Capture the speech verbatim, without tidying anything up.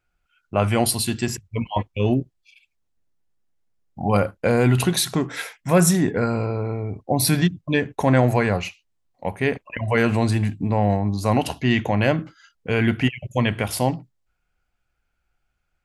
La vie en société, c'est vraiment un chaos. Ouais. Euh, le truc, c'est que, vas-y, euh, on se dit qu'on est, qu'on est en voyage. OK? On est en voyage dans, une- dans un autre pays qu'on aime. Euh, le pays où on connaît personne.